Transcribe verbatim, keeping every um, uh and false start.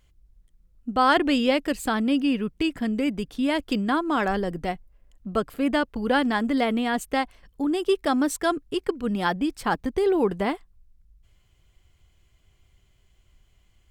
बाह्‌र बेहियै करसानें गी रुट्टी खंदे दिक्खियै किन्ना माड़ा लगदा ऐ। वक्फे दा पूरा नंद लैने आस्तै उ'नें गी कम स कम इक बुनियादी छत्त ते लोड़दा ऐ।